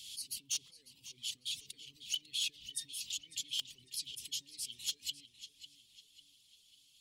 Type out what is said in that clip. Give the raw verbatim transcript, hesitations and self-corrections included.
Stosunki szukają okoliczności do tego, żeby przenieść się, powiedzmy, z przynajmniej częścią produkcji w bezpieczne miejsce, żeby przenieść